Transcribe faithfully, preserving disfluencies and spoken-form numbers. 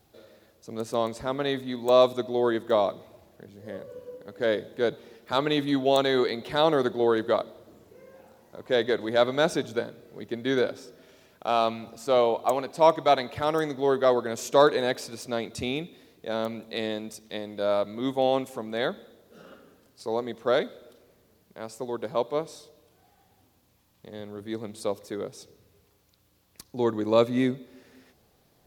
Some of the songs. How many of you love the glory of God? Raise your hand. Okay, good. How many of you want to encounter the glory of God? Okay, good. We have a message then. We can do this. Um, so I want to talk about encountering the glory of God. We're going to start in Exodus nineteen um, and, and uh, move on from there. So let me pray. Ask the Lord to help us and reveal himself to us. Lord, we love you.